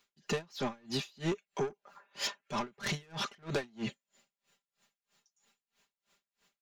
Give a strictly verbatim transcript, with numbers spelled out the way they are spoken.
presbytère sera édifié au par le prieur Claude Allier.